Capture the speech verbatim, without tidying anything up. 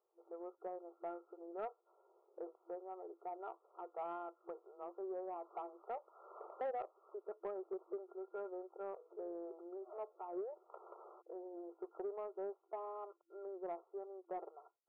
le busca en Estados Unidos el sueño americano. Acá pues no se llega a tanto, pero sí te puedo decir que incluso dentro del mismo país eh, sufrimos de esta migración interna.